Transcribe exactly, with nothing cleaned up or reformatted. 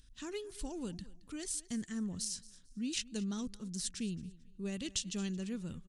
Hurrying forward, Chris and Amos reached the mouth of the stream, where it joined the river.